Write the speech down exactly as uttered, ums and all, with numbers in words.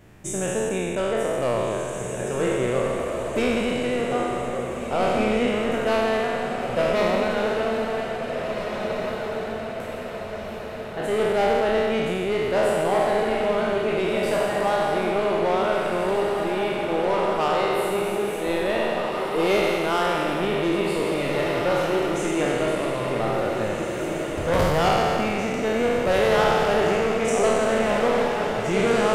अच्छा ये बता दो पहले कि जी दस नौ सेंचुरी कौन है, क्योंकि डिजिट्स अपने पास zero one two three four five six seven eight nine ये डिजिट्स होती हैं, यानी दस डिजिट, इसीलिए हम दस नंबर की बात करते हैं। तो यहाँ पर तीन डिजिट के लिए पहले यहाँ पहले जीरो की अलग करेंगे हम लोग, जीरो यहाँ